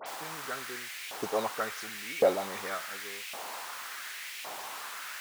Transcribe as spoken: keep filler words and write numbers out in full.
gegangen bin. Das ist auch noch gar nicht so mega lange her. Also